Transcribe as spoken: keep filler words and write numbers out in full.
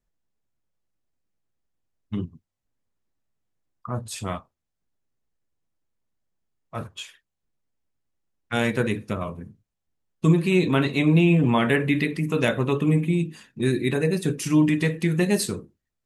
হুম। আচ্ছা। আচ্ছা। হ্যাঁ, এটা দেখতে হবে। তুমি কি মানে এমনি মার্ডার ডিটেকটিভ তো দেখো, তো তুমি কি এ- এটা দেখেছো, ট্রু ডিটেকটিভ দেখেছো?